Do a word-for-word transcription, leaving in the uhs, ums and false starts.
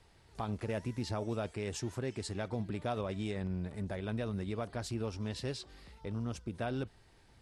pancreatitis aguda que sufre, que se le ha complicado allí en, en Tailandia, donde lleva casi dos meses en un hospital